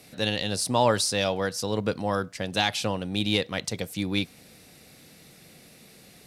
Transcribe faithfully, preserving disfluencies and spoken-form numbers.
than in, in a smaller sale where it's a little bit more transactional and immediate, might take a few weeks.